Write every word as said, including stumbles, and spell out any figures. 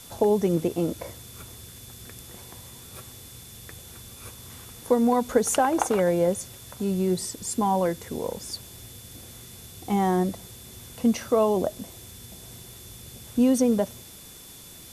holding the ink. For more precise areas, you use smaller tools and control it using the